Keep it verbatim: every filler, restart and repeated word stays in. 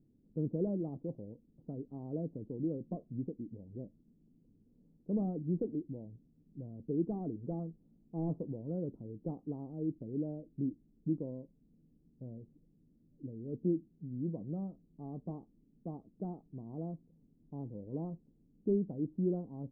並且咧立咗何西亞咧就做呢個北以色列王嘅。咁啊，以色列王誒比加年間，亞述王咧就提格拉比咧列呢、這個誒嚟個奪以雲啦、亞伯、伯加馬啦、亞羅啦、基底斯啦、亞